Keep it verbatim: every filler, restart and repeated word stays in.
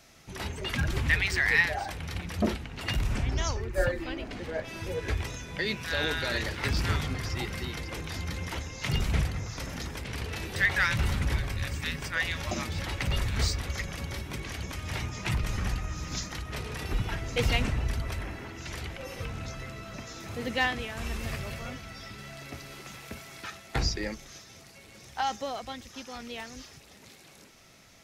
Enemies are ass. I know, it's so funny. Are you double gunning at this stage when you see it deep? Check that. If it's not your one option. Fishing. There's a guy on the island. I'm gonna go for him. I see him. Uh, but a bunch of people on the island.